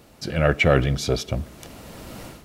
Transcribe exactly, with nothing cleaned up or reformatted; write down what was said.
in our charging system.